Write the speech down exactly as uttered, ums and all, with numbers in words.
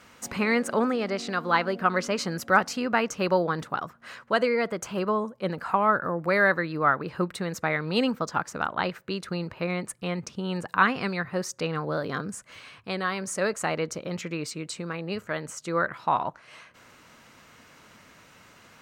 Parents Only edition of Lively Conversations brought to you by Table one twelve. Whether you're at the table, in the car, or wherever you are, we hope to inspire meaningful talks about life between parents and teens. I am your host, Dana Williams, and I am so excited to introduce you to my new friend, Stuart Hall.